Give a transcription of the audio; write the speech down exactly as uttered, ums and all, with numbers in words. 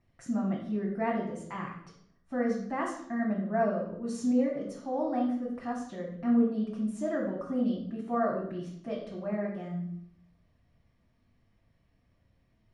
next moment he regretted this act, for his best ermine robe was smeared its whole length with custard and would need considerable cleaning before it would be fit to wear again.